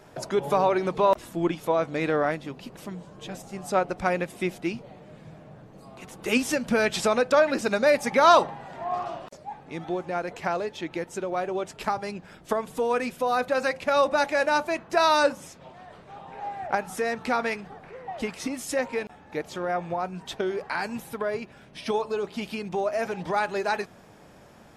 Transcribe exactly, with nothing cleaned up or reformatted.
It's good for holding the ball. forty-five metre range. He'll kick from just inside the paint of fifty. Gets decent purchase on it. Don't listen to me. It's a goal. Inboard now to Kalic, who gets it away towards Cumming from forty-five. Does it curl back enough? It does. And Sam Cumming kicks his second. Gets around one, two, and three. Short little kick inboard. Evan Bradley. That is.